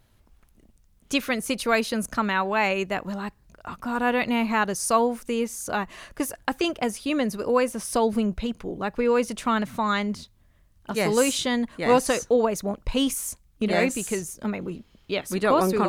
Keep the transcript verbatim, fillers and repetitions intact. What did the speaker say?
different situations come our way that we're like, oh God, I don't know how to solve this. Because uh, I think as humans, we're always a solving people. Like we always are trying to find a yes. solution. Yes. We also always want peace, you know, yes. because, I mean, we, yes, we don't want we